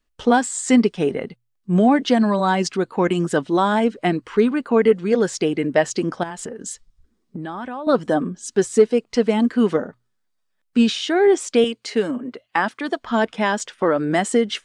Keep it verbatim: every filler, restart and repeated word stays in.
plus syndicated, more generalized recordings of live and pre-recorded real estate investing classes, not all of them specific to Vancouver. Be sure to stay tuned after the podcast for a message